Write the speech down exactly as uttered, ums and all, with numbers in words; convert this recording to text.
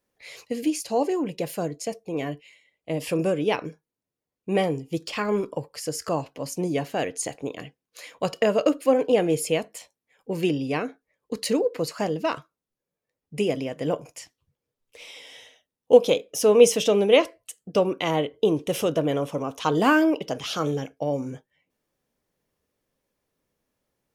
För visst har vi olika förutsättningar eh, från början. Men vi kan också skapa oss nya förutsättningar. Och att öva upp vår envishet och vilja och tro på oss själva, det leder långt. Okej, så missförstånd nummer ett. De är inte födda med någon form av talang, utan det handlar om